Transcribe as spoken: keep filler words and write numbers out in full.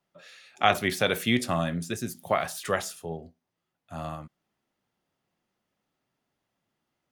As we've said a few times, this is quite a stressful um